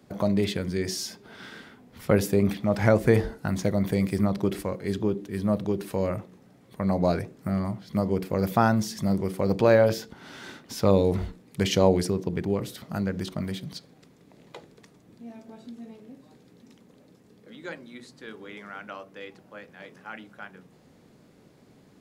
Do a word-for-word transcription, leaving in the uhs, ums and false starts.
Conditions is first thing not healthy, and second thing is not good for is good is not good for for nobody. No, it's not good for the fans. It's not good for the players. So the show is a little bit worse under these conditions. Any other questions in English? Have you gotten used to waiting around all day to play at night? And how do you kind of